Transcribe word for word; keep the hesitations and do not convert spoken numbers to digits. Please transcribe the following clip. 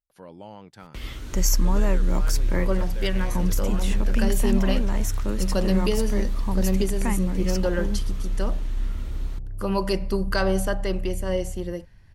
for a long time. The smaller Roxburgh con las piernas en todo momento, casi siempre. Y cuando empiezas, cuando empiezas a sentir un dolor chiquitito, como que tu cabeza te empieza a decir de